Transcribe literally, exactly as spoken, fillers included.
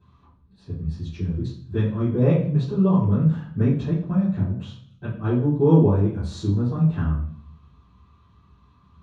said Missus Jervis. "Then I beg Mister Longman may take my accounts, and I will go away as soon as I can."